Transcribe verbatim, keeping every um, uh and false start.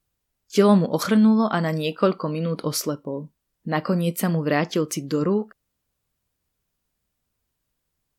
Telo mu ochrnulo a na niekoľko minút oslepol. Nakoniec sa mu vrátil cit do rúk